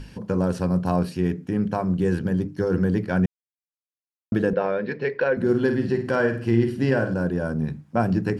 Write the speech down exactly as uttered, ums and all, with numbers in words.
noktalar sana tavsiye ettiğim tam gezmelik, görmelik hani bile daha önce tekrar görülebilecek gayet keyifli yerler yani. Bence tek